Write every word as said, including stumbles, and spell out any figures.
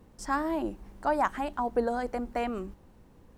ใช่ก็อยากให้เอาไปเลยเต็มๆ